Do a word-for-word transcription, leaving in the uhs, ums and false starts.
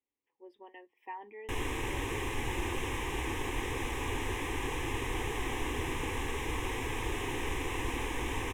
was one of founders